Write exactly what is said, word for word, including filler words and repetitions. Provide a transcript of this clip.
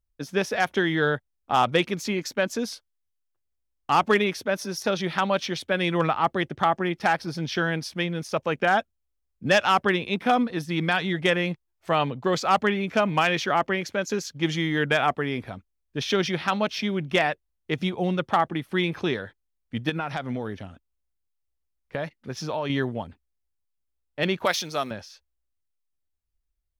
Is this after your uh, vacancy expenses? Operating expenses tells you how much you're spending in order to operate the property, taxes, insurance, maintenance, stuff like that. Net operating income is the amount you're getting from gross operating income minus your operating expenses, gives you your net operating income. This shows you how much you would get if you own the property free and clear, if you did not have a mortgage on it. Okay, this is all year one. Any questions on this?